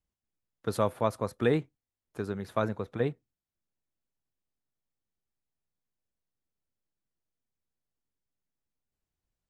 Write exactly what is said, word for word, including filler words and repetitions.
O pessoal faz cosplay? Teus amigos fazem cosplay?